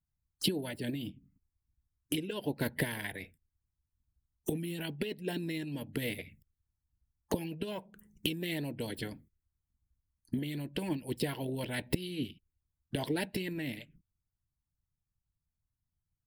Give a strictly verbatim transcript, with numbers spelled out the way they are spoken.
ci wacho ni iloko kakare omira bed lanen maber kong dok ineno doco. Mino ton ochako wot atir dok latine